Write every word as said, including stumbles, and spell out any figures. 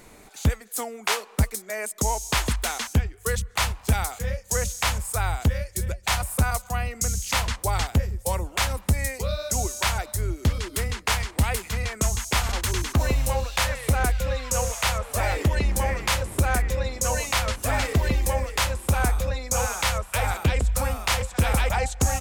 Chevy tuned up like a NASCAR freestyle. Yeah. Fresh paint job, yeah. Fresh inside. Yeah. Is the outside frame in the trunk wide? Yeah. Or the rims big? What? Do it right good. good. Lean back, right hand on the plywood. Cream on the inside, clean on the outside. Yeah. Cream on the inside, clean on the outside. Yeah. Cream on the inside, clean on the outside. Ice, ice cream, ice cream, ice cream.